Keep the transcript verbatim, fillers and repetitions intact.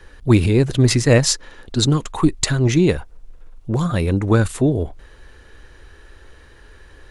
We hear that Missus S does not quit Tangier. Why and wherefore?